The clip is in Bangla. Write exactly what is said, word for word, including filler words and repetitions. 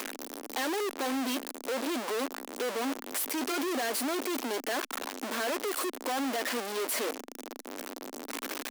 এমন পণ্ডিত, অভিজ্ঞ এবং স্থিতধী রাজনৈতিক নেতা ভারতে খুব কম দেখা গিয়েছে।